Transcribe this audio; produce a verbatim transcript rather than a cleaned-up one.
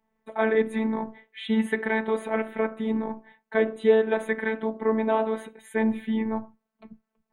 al edzino, ŝi sekretos al fratino, kaj tiel la sekreto promenados sen fino.